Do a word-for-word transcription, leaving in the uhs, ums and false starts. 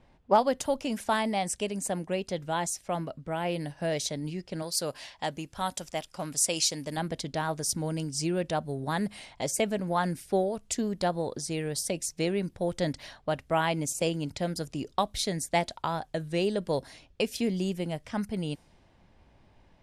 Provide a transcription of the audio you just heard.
While we're talking finance, getting some great advice from Brian Hirsch, and you can also uh, be part of that conversation. The number to dial this morning, zero one one, seven one four, two zero zero six. Very important what Brian is saying in terms of the options that are available if you're leaving a company.